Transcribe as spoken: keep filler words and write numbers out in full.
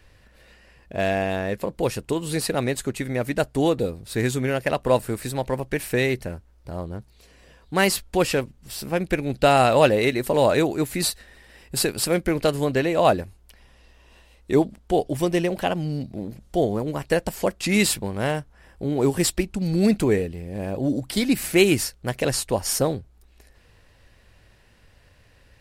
É, ele falou, poxa, todos os ensinamentos que eu tive minha vida toda se resumiram naquela prova. Eu fiz uma prova perfeita, tal, né? Mas, poxa, você vai me perguntar... Olha, ele falou, ó, eu, eu fiz... Você, você vai me perguntar do Vanderlei? Olha, eu, pô, o Vanderlei é um cara... Pô, é um atleta fortíssimo, né? Um, eu respeito muito ele. É, o, o que ele fez naquela situação...